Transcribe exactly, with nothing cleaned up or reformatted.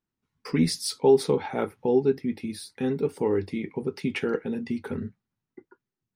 Priests also have all the duties and authority of a teacher and a deacon.